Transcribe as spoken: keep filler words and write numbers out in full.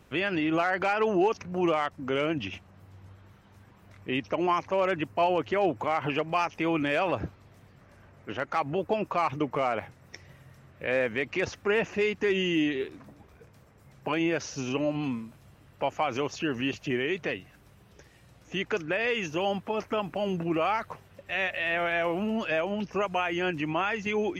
Vendo? E largaram o outro buraco grande. Então uma tora de pau aqui, ó, o carro já bateu nela. Já acabou com o carro do cara. É, vê que esse prefeito aí põe esses homens pra fazer o serviço direito aí. Fica dez homens pra tampar um buraco. É, é, é, um, é um trabalhando demais e o,